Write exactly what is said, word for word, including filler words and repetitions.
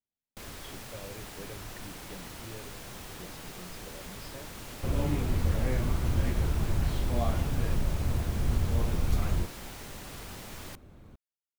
Su padre fuera un Christian Pierre de asistencia a la misa.